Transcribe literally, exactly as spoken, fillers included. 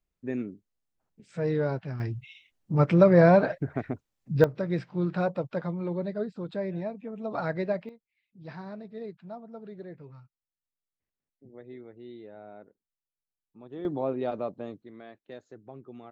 दिन। सही बात है भाई। मतलब यार, जब तक स्कूल था तब तक हम लोगों ने कभी सोचा ही नहीं यार कि मतलब आगे जाके यहाँ आने के लिए इतना मतलब रिग्रेट होगा। वही वही यार, मुझे भी बहुत याद आते हैं कि मैं कैसे बंक मार